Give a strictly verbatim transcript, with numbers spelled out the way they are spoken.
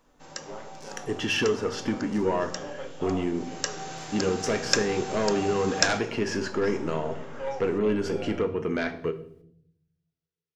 It just shows how stupid you are when you, you know, it's like saying, oh, you know, an abacus is great and all, but it really doesn't keep up with a MacBook